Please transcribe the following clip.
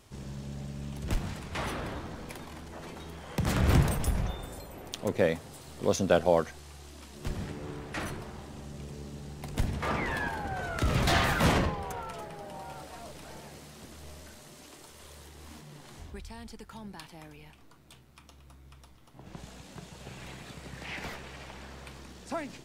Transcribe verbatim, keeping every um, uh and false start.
Okay, it wasn't that hard. Return to the combat area. Tank!